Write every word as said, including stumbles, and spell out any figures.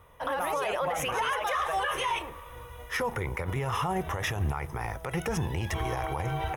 Honestly, honestly, no, just walking! Shopping can be a high-pressure nightmare, but it doesn't need to be that way.